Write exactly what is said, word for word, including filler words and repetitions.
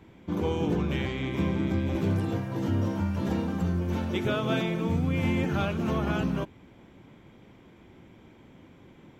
Kone Ika wainui hano hano